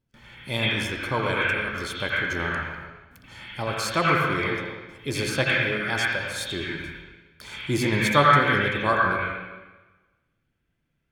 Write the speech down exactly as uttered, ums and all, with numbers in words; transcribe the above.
and is the co-editor of the Spectre Journal. Alex Stubberfield is a second-year Aspect student. He's an instructor in the Department